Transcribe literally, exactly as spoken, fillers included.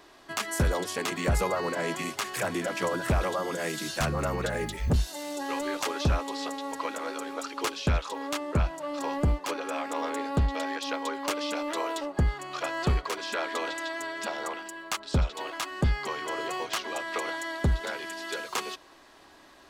صدامو شنیدی عذابمو ندیدی خندیدم که حال خرابمو ندیدی الانمو ندیدی راوی خود شهر بستم مکالمه داریم وقتی کل شهر خوب رد خوب کل برنامه اینه برای شبای کل شب رارم خطای کل شهر رارم تنانم تو سرمانم گاهی بارو یه خوش رو ابرارم ندیدی تو دل کل